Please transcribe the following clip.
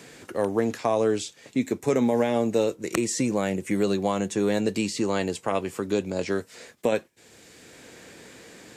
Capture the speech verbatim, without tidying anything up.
or ring collars. You could put them around the, the A C line if you really wanted to, and the D C line is probably for good measure. But